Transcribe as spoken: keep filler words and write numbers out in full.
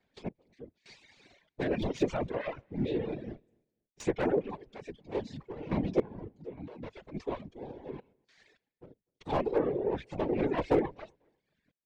Ben, la vie, c'est sympa, mais euh, c'est pas là où j'ai envie de passer toute ma vie, quoi. J'ai envie de, de, de, de faire comme toi, pour euh, prendre, euh, prendre mes affaires,